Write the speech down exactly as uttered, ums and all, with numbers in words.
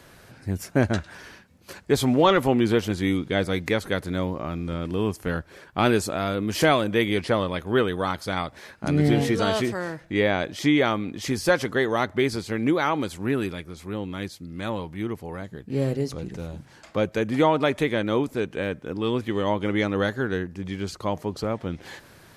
It's there's some wonderful musicians who you guys, I guess, got to know on the Lilith Fair. On this, uh, Michelle Ndegeocello like really rocks out. On the yeah, she's I love on. She, her. Yeah, she um she's such a great rock bassist. Her new album is really like this real nice, mellow, beautiful record. Yeah, it is but, beautiful. Uh, but uh, did you all like take an oath at, at, at Lilith? You were all going to be on the record, or did you just call folks up and?